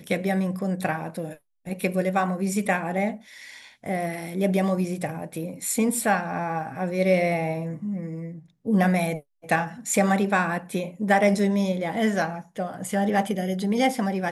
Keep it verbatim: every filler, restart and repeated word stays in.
che abbiamo incontrato e che volevamo visitare, eh, li abbiamo visitati senza avere mm, una meta. Siamo arrivati da Reggio Emilia, esatto, siamo arrivati da Reggio Emilia, siamo arrivati